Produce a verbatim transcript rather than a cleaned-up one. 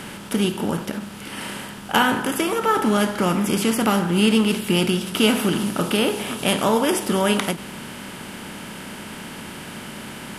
three-quarter. Um, the thing about word problems is just about reading it very carefully, okay? And always drawing a